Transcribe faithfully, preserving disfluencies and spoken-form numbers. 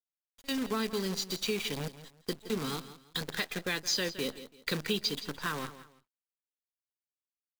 Two rival institutions, the Duma and the Petrograd Soviet, competed for power.